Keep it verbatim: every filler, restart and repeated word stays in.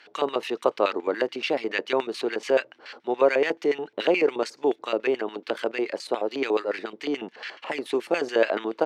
قام في قطر، والتي شهدت يوم الثلاثاء مباريات غير مسبوقة بين منتخبي السعودية والأرجنتين، حيث فاز المنتخب